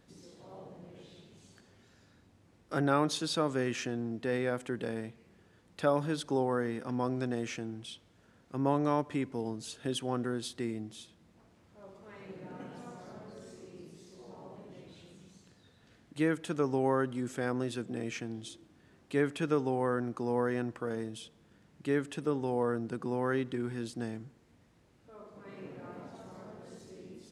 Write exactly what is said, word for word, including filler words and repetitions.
Announce his salvation day after day. Tell his glory among the nations, among all peoples, his wondrous deeds. Proclaim God's marvelous deeds to all the nations. Give to the Lord, you families of nations. Give to the Lord glory and praise. Give to the Lord the glory due his name.